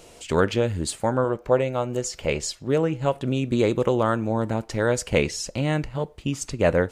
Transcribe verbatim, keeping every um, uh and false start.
Georgia, whose former reporting on this case really helped me be able to learn more about Tara's case and help piece together